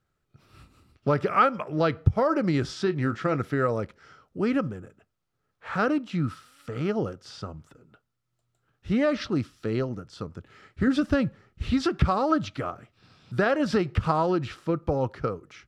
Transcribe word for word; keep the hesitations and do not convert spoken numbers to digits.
Like, I'm like, part of me is sitting here trying to figure out, like, wait a minute. How did you fail at something? He actually failed at something. Here's the thing. He's a college guy. That is a college football coach.